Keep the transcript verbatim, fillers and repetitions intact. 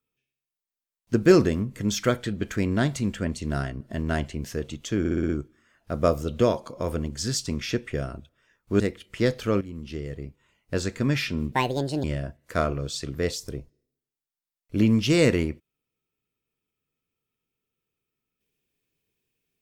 The building, constructed between nineteen twenty-nine and nineteen thirty-two above the dock of an existing shipyard, was architect Pietro Lingeri as a commission by the engineer Carlo Silvestri. Lingeri